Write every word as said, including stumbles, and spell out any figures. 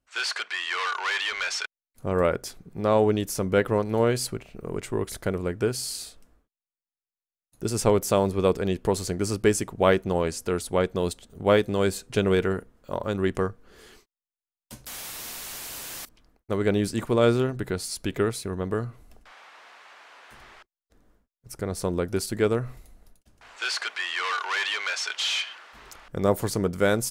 This could be your radio message. Alright, now we need some background noise, which, which works kind of like this. This is how it sounds without any processing. This is basic white noise. There's white noise, white noise generator uh, in Reaper. Now we're gonna use equalizer because speakers, you remember. It's gonna sound like this together. This could be your radio message. And now for some advanced